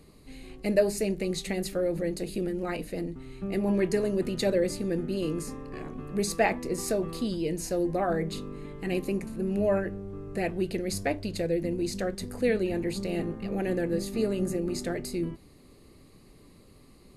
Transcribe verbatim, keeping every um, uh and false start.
And those same things transfer over into human life. And, and when we're dealing with each other as human beings, um, respect is so key and so large. And I think the more that we can respect each other, then we start to clearly understand one another's feelings, and we start to